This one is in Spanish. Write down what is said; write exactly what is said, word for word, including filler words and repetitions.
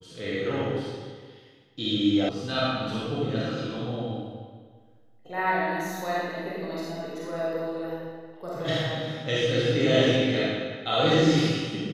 eh, drones. Y es una, no son comidas así como, Claro, eso, eso te iba a decir que a, a veces sí,